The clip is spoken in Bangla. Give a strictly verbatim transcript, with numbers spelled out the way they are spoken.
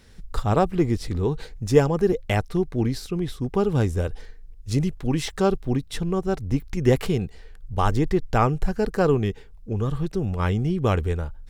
খারাপ লেগেছিল যে আমাদের এত পরিশ্রমী সুপারভাইজার, যিনি পরিষ্কার পরিচ্ছন্নতার দিকটি দেখেন, বাজেটে টান থাকার কারণে ওনার হয়তো মাইনেই বাড়বে না।